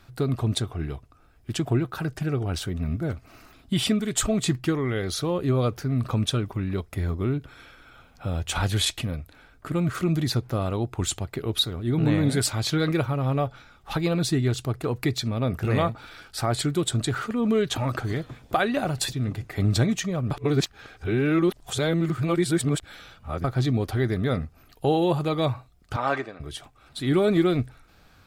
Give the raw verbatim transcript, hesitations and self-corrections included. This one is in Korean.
어떤 검찰 권력, 일종의 권력 카르텔이라고 할 수 있는데 이 힘들이 총 집결을 해서 이와 같은 검찰 권력 개혁을 좌절시키는 그런 흐름들이 있었다라고 볼 수밖에 없어요. 이건 물론 네. 이제 사실관계를 하나하나 확인하면서 얘기할 수밖에 없겠지만은 그러나 네. 사실도 전체 흐름을 정확하게 빨리 알아차리는 게 굉장히 중요합니다. 별로 고사임을 흔들리서 하지 못하게 되면 어 하다가 당하게 되는 거죠. 그래서 이런 이런